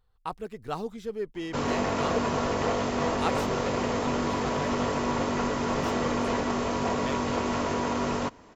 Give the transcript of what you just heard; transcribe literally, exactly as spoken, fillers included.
আপনাকে গ্রাহক হিসেবে পেয়ে ব্যাঙ্ক আনন্দিত। আজ সকালে আমাদের শাখায় আপনাকে দেখে খুশি হয়েছি। Bank manager